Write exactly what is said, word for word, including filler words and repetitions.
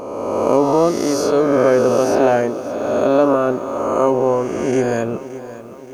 Avon is served by the bus line Alaman-Avon-Gimel.